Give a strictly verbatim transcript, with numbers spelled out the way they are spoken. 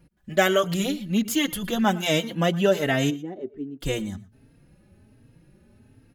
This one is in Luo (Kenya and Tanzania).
Ndalogi nitie tuke mang'eny ma ji ohero ahinya e piny Kenya.